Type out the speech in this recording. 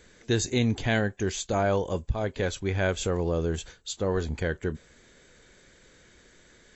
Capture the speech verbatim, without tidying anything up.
this in-character style of podcast. We have several others, Star Wars in Character.